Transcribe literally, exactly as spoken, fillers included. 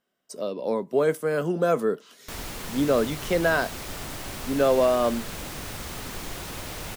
uh, or a boyfriend, whomever, you know, you cannot, you know, um,